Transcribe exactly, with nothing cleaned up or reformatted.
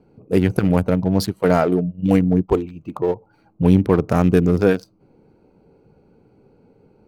Ellos te muestran como si fuera algo muy, muy político, muy importante. Entonces,